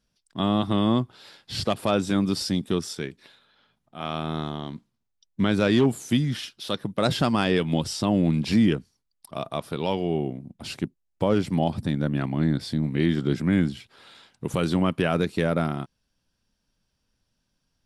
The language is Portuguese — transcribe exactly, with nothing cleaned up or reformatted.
Aham, está fazendo sim que eu sei. Ah, mas aí eu fiz, só que para chamar a emoção um dia, a, a- foi logo, acho que pós-mortem da minha mãe, assim, um mês, dois meses, eu fazia uma piada que era